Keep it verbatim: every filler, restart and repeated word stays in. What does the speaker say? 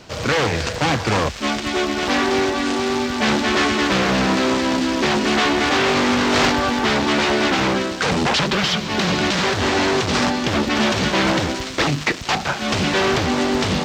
tres, cuatro. Con vosotros, Wake Up.